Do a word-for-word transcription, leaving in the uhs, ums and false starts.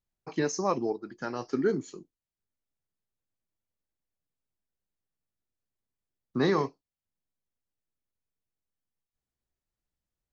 makinesi vardı orada bir tane, hatırlıyor musun? Ne o?